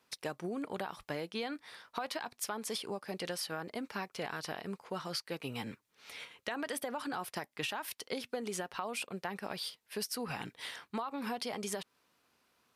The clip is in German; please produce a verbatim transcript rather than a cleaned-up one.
Gabun oder auch Belgien. Heute ab zwanzig Uhr könnt ihr das hören im Parktheater im Kurhaus Göggingen. Damit ist der Wochenauftakt geschafft. Ich bin Lisa Pausch und danke euch fürs Zuhören. Morgen hört ihr an dieser